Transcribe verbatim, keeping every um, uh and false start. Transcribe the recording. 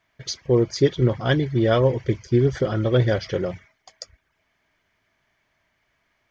Epps produzierte noch einige Jahre Objektive für andere Hersteller.